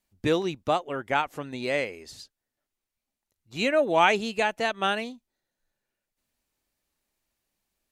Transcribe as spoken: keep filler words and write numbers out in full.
Billy Butler got from the A's. Do you know why he got that money?